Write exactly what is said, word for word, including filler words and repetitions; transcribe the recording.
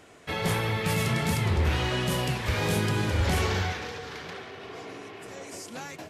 Tastes like